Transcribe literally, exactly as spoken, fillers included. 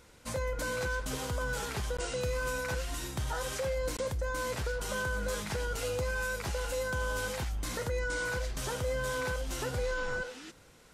Say my love, come on, turn me on. Until you could die, come on and turn me on, turn me on, turn me on, turn me on, turn me on.